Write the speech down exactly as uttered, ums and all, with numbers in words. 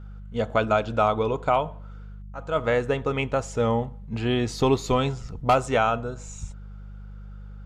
e a qualidade da água local através da implementação de soluções baseadas